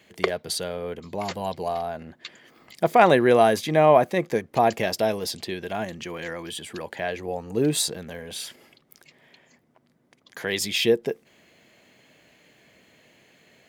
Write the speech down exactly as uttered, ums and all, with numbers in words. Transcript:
the episode and blah, blah, blah. And I finally realized, you know, I think the podcast I listen to that I enjoy are always just real casual and loose, and there's crazy shit that